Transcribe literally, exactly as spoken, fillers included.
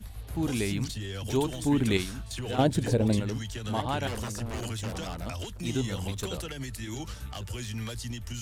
പൂരിലെയും ജോധ്പൂരിലെയും രാജ്ഘരണങ്ങളും മഹാരാജാക്കന്മാരാണ് ഇത് നിർമ്മിച്ചത്.